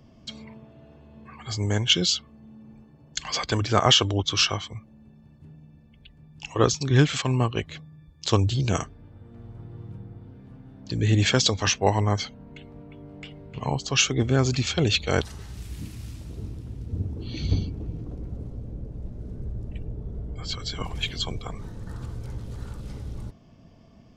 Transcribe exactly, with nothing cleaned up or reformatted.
Wenn das ein Mensch ist, was hat er mit dieser Aschebrut zu schaffen? Oder ist ein Gehilfe von Marek? So ein Diener, dem er hier die Festung versprochen hat. Im Austausch für Gewehr sind die Fälligkeit. Das hört sich aber auch nicht gesund an.